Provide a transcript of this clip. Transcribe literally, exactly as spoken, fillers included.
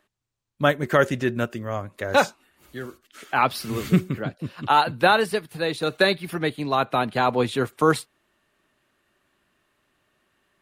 Mike McCarthy did nothing wrong, guys. You're absolutely correct. Uh, that is it for today's show. Thank you for making Locked On Cowboys your first